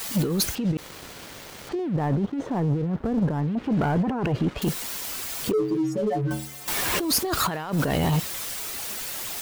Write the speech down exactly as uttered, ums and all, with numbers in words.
दोस्त की बेटी अपनी दादी की सालगिरह पर गाने के बाद रो रही थी कि उसे लगा कि उसने खराब गाया है।